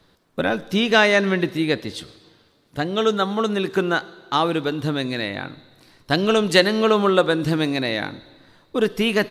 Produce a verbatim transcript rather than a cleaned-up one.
ഒരാൾ തീ കായാൻ വേണ്ടി തീ കത്തിച്ചു. തങ്ങളും നമ്മളും നിൽക്കുന്ന ആ ഒരു ബന്ധം എങ്ങനെയാണ്, തങ്ങളും ജനങ്ങളുമുള്ള ബന്ധം എങ്ങനെയാണ്? ഒരു തീ